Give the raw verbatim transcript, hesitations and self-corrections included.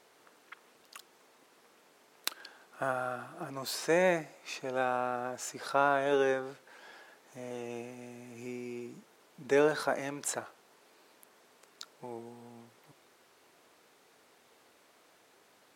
הנושא של השיחה הערב היא דרך האמצע. הוא